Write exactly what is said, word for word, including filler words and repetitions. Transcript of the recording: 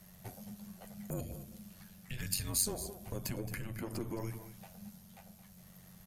Oh ! il est innocent, interrompit le Pantagruel.